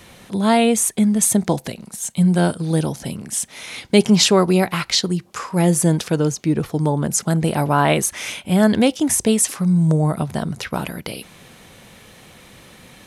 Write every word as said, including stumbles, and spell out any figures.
lies in the simple things, in the little things, making sure we are actually present for those beautiful moments when they arise and making space for more of them throughout our day.